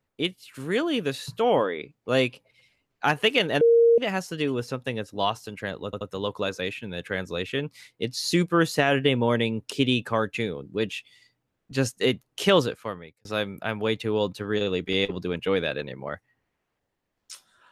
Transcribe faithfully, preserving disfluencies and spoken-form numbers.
It's really the story. Like, I think and, and it has to do with something that's lost in tra- like the localization and the translation. It's super Saturday morning kiddie cartoon, which just it kills it for me because I'm I'm way too old to really be able to enjoy that anymore.